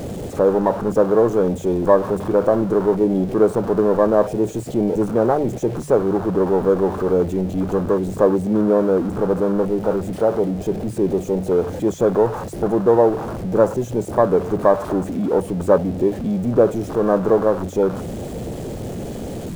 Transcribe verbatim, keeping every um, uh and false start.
krajową mapę zagrożeń, czy walkę z piratami drogowymi, które są podejmowane, a przede wszystkim ze zmianami w przepisach ruchu drogowego, które dzięki rządowi zostały zmienione i wprowadzony nowy taryfikator i przepisy dotyczące pieszego, spowodował drastyczny spadek wypadków i osób zabitych i widać już to na drogach, że